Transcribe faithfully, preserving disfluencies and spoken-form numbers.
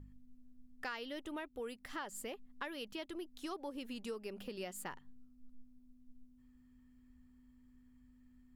কাইলৈ তোমাৰ পৰীক্ষা আছে আৰু এতিয়া তুমি কিয় বহি ভিডিঅ' গেম খেলি আছা?